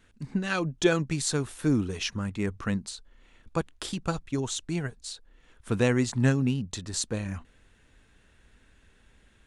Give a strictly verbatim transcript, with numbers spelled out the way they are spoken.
"Now don't be so foolish, my dear Prince, but keep up your spirits, for there is no need to despair."